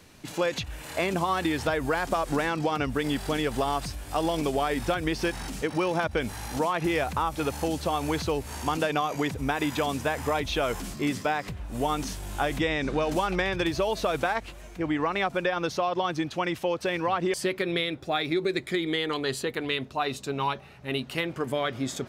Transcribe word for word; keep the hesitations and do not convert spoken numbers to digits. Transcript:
Fletch and Hindy as they wrap up round one and bring you plenty of laughs along the way. Don't miss it. It will happen right here after the full-time whistle Monday night with Matty Johns. That great show is back once again. Well, one man that is also back, he'll be running up and down the sidelines in twenty fourteen right here. Second man play. He'll be the key man on their second man plays tonight, and he can provide his support.